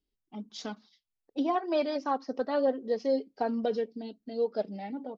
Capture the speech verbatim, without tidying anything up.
अच्छा। यार मेरे हिसाब से पता है, अगर जैसे कम बजट में अपने को करना है ना, तो